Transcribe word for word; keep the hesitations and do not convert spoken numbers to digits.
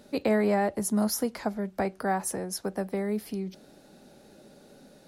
The area is mostly covered by grasses with a very few